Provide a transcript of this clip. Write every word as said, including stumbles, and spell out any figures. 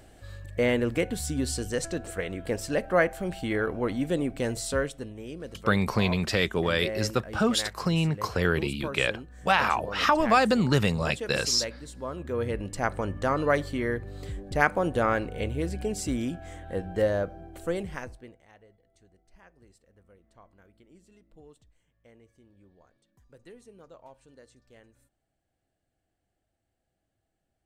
and you'll get to see your suggested friend. You can select right from here, or even you can search the name at the spring cleaning takeaway is the post-clean clarity you get. Wow, how have I been living like this? Select this one, go ahead and tap on done right here, tap on done, and here as you can see, uh, the friend has been added to the tag list at the very top. Now you can easily post anything you want, but there is another option that you can